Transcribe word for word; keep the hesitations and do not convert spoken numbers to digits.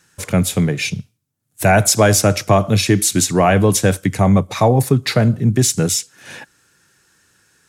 of transformation. That's why such partnerships with rivals have become a powerful trend in business.